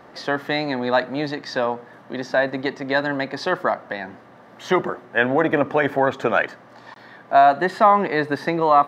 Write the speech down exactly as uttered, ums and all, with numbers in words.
surfing and we like music, so we decided to get together and make a surf rock band. Super. And what are you going to play for us tonight? Uh, this song is the single off